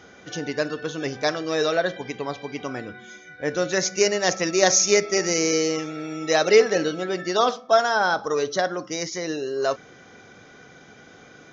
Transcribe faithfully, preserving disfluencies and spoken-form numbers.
ochenta y tantos pesos mexicanos, nueve dólares, poquito más, poquito menos. Entonces tienen hasta el día siete de, de abril del dos mil veintidós para aprovechar lo que es el... La